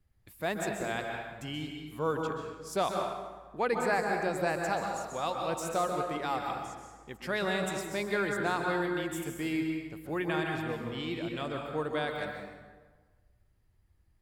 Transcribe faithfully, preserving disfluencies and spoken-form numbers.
Defensive at divergent. So, what exactly does that tell us? Well, let's start with the obvious. If Trey Lance's finger is not where it needs to be, the 49ers will need another quarterback. And